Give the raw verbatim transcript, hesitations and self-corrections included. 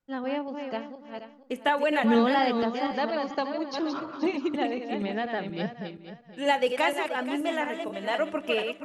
La voy a buscar. Está buena, ¿no? No, la de Casada me gusta mucho. La de Jimena también. La de Casa a mí me la recomendaron porque